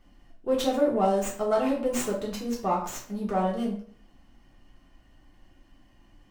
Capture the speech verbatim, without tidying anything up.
Whichever it was, a letter had been slipped into his box, and he brought it in.